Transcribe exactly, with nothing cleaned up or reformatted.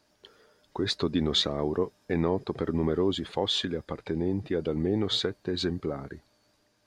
Questo dinosauro è noto per numerosi fossili appartenenti ad almeno sette esemplari.